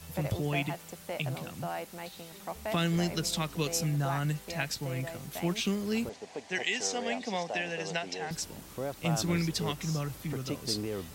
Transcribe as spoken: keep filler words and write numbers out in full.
employed income. Finally, let's talk about some non-taxable income. Fortunately, there is some income out there that is not taxable, and so we're going to be talking about a few of those.